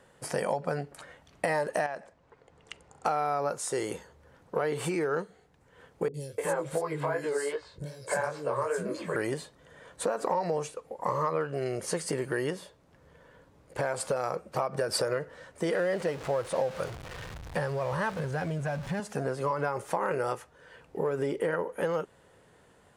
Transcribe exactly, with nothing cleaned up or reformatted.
Stay open. And at, uh, let's see, right here, we have forty-five degrees past the one hundred degrees. So that's almost one hundred sixty degrees past uh, top dead center. The air intake port's open. And what will happen is that means that piston has gone down far enough where the air inlet